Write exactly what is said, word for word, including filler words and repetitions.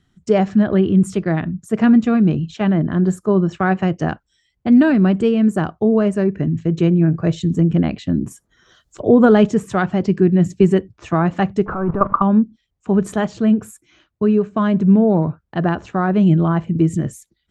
definitely Instagram. So come and join me, Shannon underscore the Thrive Factor. And no, my D Ms are always open for genuine questions and connections. For all the latest Thrive Factor goodness, visit thrivefactorco.com forward slash links, where you'll find more about thriving in life and business.